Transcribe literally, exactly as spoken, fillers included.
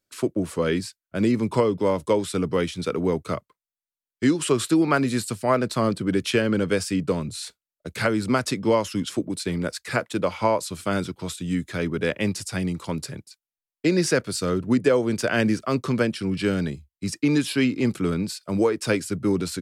football phrase, and even choreograph goal celebrations at the World Cup. He also still manages to find the time to be the chairman of S E Dons, a charismatic grassroots football team that's captured the hearts of fans across the U K with their entertaining content. In this episode, we delve into Andy's unconventional journey, his industry influence, and what it takes to build a